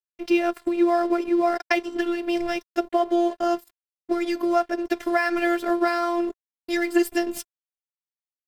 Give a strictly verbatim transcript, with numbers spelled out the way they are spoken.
idea of who you are, what you are. I literally mean like the bubble of where you grew up and the parameters around your existence.